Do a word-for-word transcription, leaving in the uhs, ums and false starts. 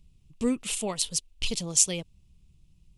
Brute force was pitilessly